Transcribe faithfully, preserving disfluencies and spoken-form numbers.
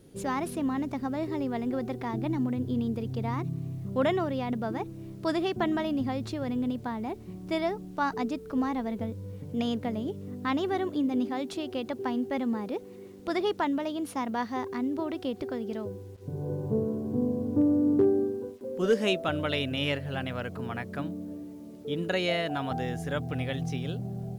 சுவாரஸ்யமான தகவல்களை வழங்குவதற்காக நம்முடன் இணைந்திருக்கிறார். உடன் உரையாடுபவர் புதுகை பண்பலை நிகழ்ச்சி ஒருங்கிணைப்பாளர் திரு ப அஜித்குமார் அவர்கள். நேயர்களே, அனைவரும் இந்த நிகழ்ச்சியை கேட்டு பயன்பெறுமாறு புதுகை பண்பலையின் சார்பாக அன்போடு கேட்டுக்கொள்கிறோம். புதுகை பண்பலை நேயர்கள் அனைவருக்கும் வணக்கம். இன்றைய நமது சிறப்பு நிகழ்ச்சியில்